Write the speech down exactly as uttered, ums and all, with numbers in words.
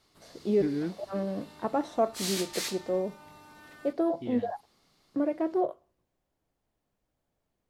YouTube Mhm. yang apa short di YouTube gitu itu Iya. enggak mereka tuh